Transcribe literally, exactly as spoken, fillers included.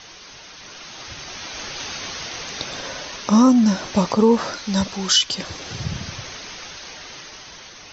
Анна Покров на пушке.